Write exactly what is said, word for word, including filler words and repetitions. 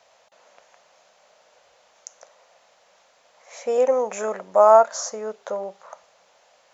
фильм джульбарс ютуб